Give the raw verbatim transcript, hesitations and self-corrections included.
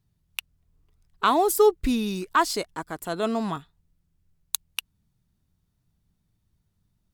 Ahosuo pii ahyɛ akatadɔ no ma.